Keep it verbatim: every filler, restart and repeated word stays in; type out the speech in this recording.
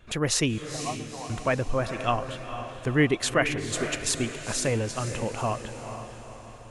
to receive, and by the poetic art, the rude expressions which bespeak a sailor's untaught heart.